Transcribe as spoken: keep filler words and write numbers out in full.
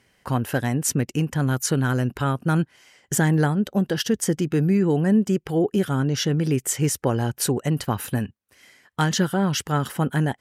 Konferenz mit internationalen Partnern, sein Land unterstütze die Bemühungen, die pro-iranische Miliz Hisbollah zu entwaffnen. Al-Jarrah sprach von einer